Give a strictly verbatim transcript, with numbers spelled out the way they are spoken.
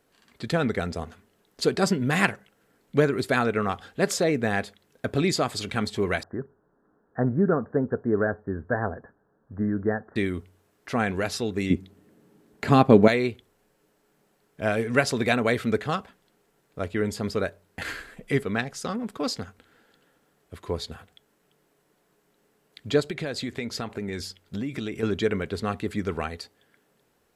to turn the guns on them. So it doesn't matter whether it was valid or not. Let's say that a police officer comes to arrest you, and you don't think that the arrest is valid. Do you get to try and wrestle the cop away, uh, wrestle the gun away from the cop? Like you're in some sort of Ava Max song? Of course not. Of course not. Just because you think something is legally illegitimate does not give you the right